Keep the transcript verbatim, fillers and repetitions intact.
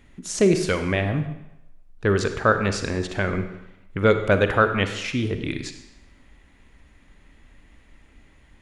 Say so, ma'am. There was a tartness in his tone, evoked by the tartness she had used.